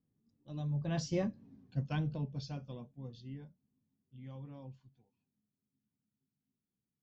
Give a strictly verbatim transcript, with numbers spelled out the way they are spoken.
La democràcia, que tanca el passat a la poesia, li obre el futur.